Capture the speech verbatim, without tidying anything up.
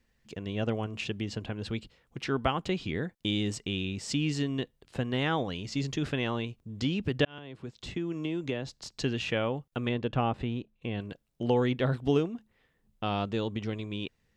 and the other one should be sometime this week. What you're about to hear is a season finale, season two finale, deep dive with two new guests to the show, Amanda Toffee and Lori Darkbloom. Uh, they'll be joining me